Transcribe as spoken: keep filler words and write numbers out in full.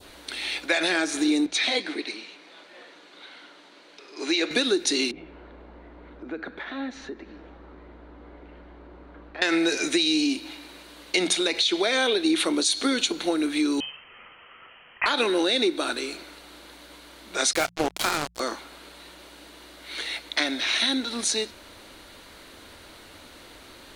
that has the integrity, the ability, the capacity, and the intellectuality from a spiritual point of view. I don't know anybody that's got more power and handles it